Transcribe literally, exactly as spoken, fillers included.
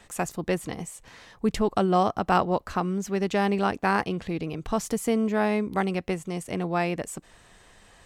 successful business. We talk a lot about what comes with a journey like that, including imposter syndrome, running a business in a way that's